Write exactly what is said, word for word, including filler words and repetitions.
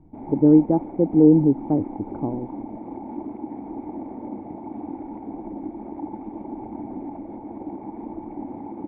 The very dust that blew in his face was cold.